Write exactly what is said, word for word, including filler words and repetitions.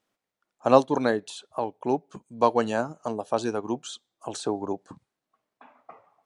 En el torneig, el club va guanyar en la fase de grups el seu grup.